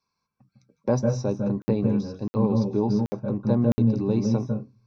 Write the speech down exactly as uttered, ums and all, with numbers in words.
Pesticide containers and oil spills have contaminated Laysan